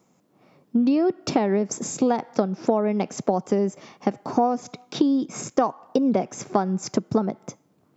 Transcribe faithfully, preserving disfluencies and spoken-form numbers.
new tariffs slapped on foreign exporters have caused key stock index funds to plummet